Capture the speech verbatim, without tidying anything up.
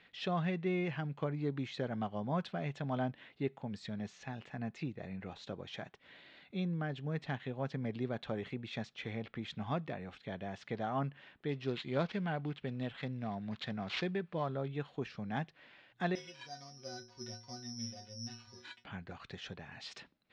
شاهد همکاری بیشتر مقامات و احتمالاً یک کمیسیون سلطنتی در این راستا باشد. این مجموعه تحقیقات ملی و تاریخی بیش از چهل پیشنهاد دریافت کرده است که در آن به جزئیات مربوط به نرخ نامتناسب بالای خشونت علیه زنان و کودکان ملل نخست پرداخته شده است.